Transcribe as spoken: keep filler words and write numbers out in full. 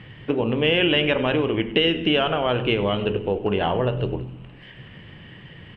இதுக்கு ஒன்றுமே இல்லைங்கிற மாதிரி ஒரு விட்டேத்தியான வாழ்க்கையை வாழ்ந்துட்டு போகக்கூடிய அவலத்தை கொடு.